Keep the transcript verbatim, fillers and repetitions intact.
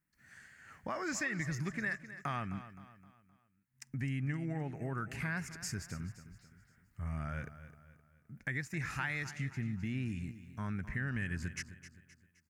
Well, I was just saying, because looking at um, the New World Order caste system, uh, I guess the highest you can be on the pyramid is a tr-